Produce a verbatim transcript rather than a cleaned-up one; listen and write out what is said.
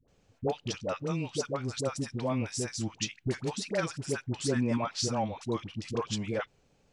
подчертателно, но все пак за щастие това не се случи. Какво си казахте след последния матч с Рома, в който ти впрочем игра?